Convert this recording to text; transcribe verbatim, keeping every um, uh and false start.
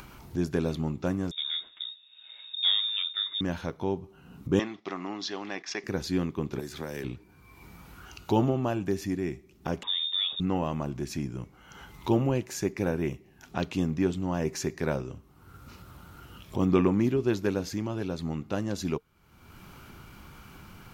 Desde las montañas a Jacob, Ben pronuncia una execración contra Israel. ¿Cómo maldeciré a quien no ha maldecido? ¿Cómo execraré a quien Dios no ha execrado? Cuando lo miro desde la cima de las montañas y lo